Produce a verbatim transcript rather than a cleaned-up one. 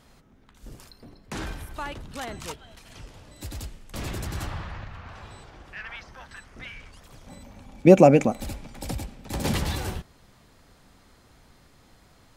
Spike planted. بيطلع بيطلع